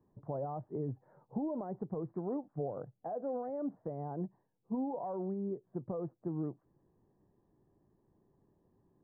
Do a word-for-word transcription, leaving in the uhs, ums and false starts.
playoffs is, who am I supposed to root for? As a Rams fan, who are we supposed to root for?